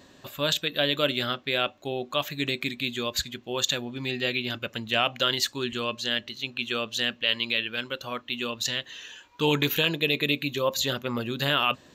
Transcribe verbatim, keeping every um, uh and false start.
First page आ जाएगा और यहाँ पे आपको काफ़ी कैटेगरी की जॉब्स की जो पोस्ट है वो भी मिल जाएगी। यहाँ पे पंजाब दानी स्कूल जॉब्स हैं, टीचिंग की जॉब्स हैं, planning and development authority jobs हैं। तो डिफरेंट कैटेगरी की जॉब्स यहाँ पे मौजूद हैं। आप